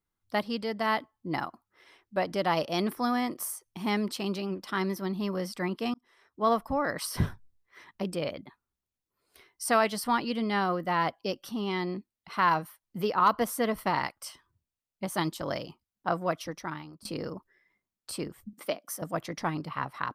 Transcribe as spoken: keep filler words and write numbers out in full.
that he did that? No. But did I influence him changing times when he was drinking? Well, of course, I did. So I just want you to know that it can have the opposite effect, essentially, of what you're trying to to fix, of what you're trying to have happen.